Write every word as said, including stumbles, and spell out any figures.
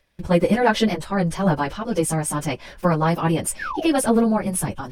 Played the introduction and Tarantella by Pablo de Sarasate for a live audience. He gave us a little more insight on